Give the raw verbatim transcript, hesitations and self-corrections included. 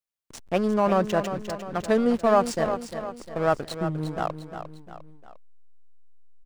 hanging on our judgment, not only for ourselves, but for others whom we love.